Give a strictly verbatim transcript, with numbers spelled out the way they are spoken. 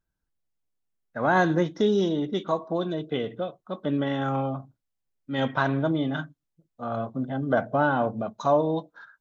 แต่ว่าในที่ที่เขาโพสต์ในเพจก็ก็เป็นแมวแมวพันธุ์ก็มีนะเออคุณแคมป์แบบว่าแบบเขา